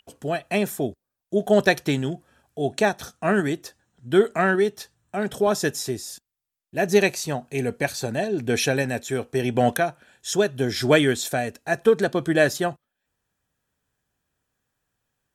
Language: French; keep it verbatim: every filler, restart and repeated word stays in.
point info ou contactez-nous au quatre un huit, deux un huit, un trois sept six. La direction et le personnel de Chalet Nature Péribonka souhaitent de joyeuses fêtes à toute la population